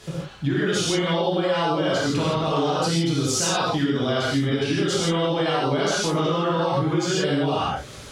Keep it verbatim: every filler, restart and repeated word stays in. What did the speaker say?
You're going to swing all the way out west. We've talked about a lot of teams in the South here in the last few minutes. You're going to swing all the way out west for another underdog. Who is it and why?